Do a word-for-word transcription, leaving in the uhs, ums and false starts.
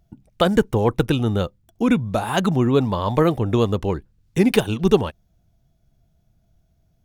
തന്റെ തോട്ടത്തിൽ നിന്ന് ഒരു ബാഗ് മുഴുവൻ മാമ്പഴം കൊണ്ടുവന്നപ്പോൾ എനിക്ക് അത്ഭുതമായി.